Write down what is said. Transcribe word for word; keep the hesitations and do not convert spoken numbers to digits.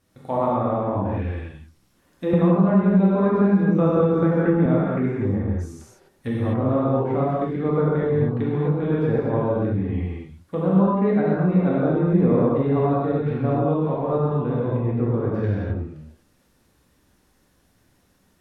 করা হবে। এই ঘটনা নিন্দা করেছেন এই ঘটনা ও সাংস্কৃতিকতাকে হুমকির মুখে ফেলেছে বলেন তিনি। প্রধানমন্ত্রী অ্যান্থনি অ্যালবানিজিও এই হামলাকে ঘৃণামূলক অপরাধ বলে অভিহিত করেছেন।